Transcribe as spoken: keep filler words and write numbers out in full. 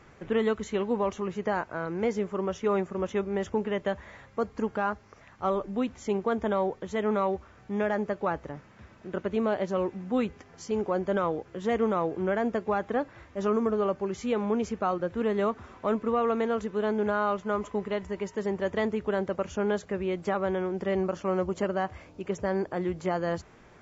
A Torelló, que si algú vol sol·licitar eh, més informació o informació més concreta pot trucar al vuit cinquanta-nou zero nou noranta-quatre. Repetim, és el vuit cinquanta-nou zero nou noranta-quatre, és el número de la policia municipal de Torelló, on probablement els hi podran donar els noms concrets d'aquestes entre trenta i quaranta persones que viatjaven en un tren Barcelona-Puigcerdà i que estan allotjades.